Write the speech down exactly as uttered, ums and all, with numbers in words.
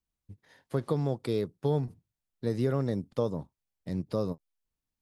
Fue como que, ¡pum!, le dieron en todo, en todo.